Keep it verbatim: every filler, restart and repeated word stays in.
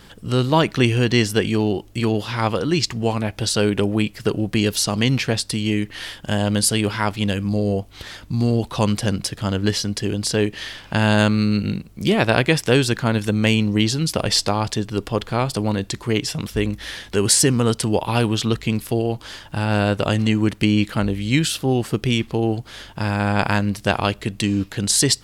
the likelihood is that you'll you'll have at least one episode a week that will be of some interest to you, um, and so you'll have you know more more content to kind of listen to. And so um, yeah, that, I guess those are kind of the main reasons that I started the podcast. I wanted to create something that was similar to what I was looking for, uh, that I knew would be kind of useful for people, uh, and that I could do consistently